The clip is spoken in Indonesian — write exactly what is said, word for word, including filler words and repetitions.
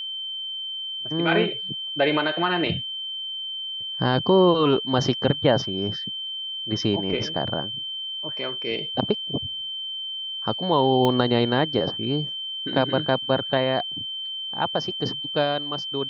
Mas Gimari, Hmm, dari mana ke mana nih? aku masih kerja sih di sini Oke, sekarang. oke, oke. Tapi aku mau nanyain aja sih Mm-mm. kabar-kabar kayak apa sih kesibukan Mas Dodi